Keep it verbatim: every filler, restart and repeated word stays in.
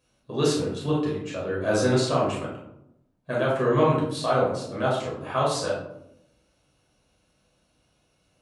The listeners looked at each other as in astonishment, and after a moment of silence, the master of the house said,